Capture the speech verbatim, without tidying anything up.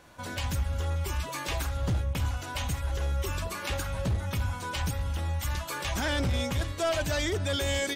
है नी गिद्दड़ जाई दलेरी